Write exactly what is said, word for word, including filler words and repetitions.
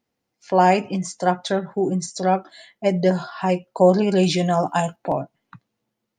flight instructor who instructs at the Hickory Regional Airport.